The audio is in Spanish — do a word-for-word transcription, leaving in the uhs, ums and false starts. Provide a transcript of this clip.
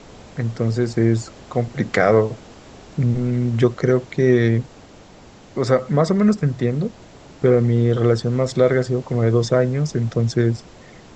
Entonces es complicado. Mm, Yo creo que, o sea, más o menos te entiendo, pero mi relación más larga ha sido como de dos años, entonces